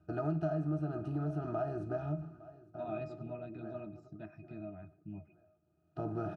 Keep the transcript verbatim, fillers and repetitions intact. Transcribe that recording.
لو انت عايز مثلا تيجي مثلا معايا سباحة. اه، عايز في مرة اجي اجرب السباحة كده معاك في مرة. طب